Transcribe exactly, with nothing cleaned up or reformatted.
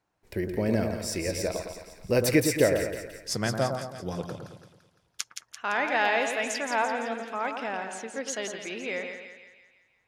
three point oh C S L. Let's get started. Samantha, welcome. Hi guys, thanks for having me on the podcast. Super excited to be here.